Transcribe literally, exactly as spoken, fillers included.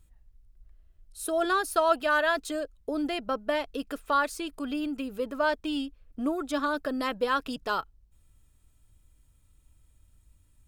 सोलां सौ ञारां च, उं'दे बब्बै इक फारसी कुलीन दी विधवा धीऽ नूरजहां कन्नै ब्याह् कीता।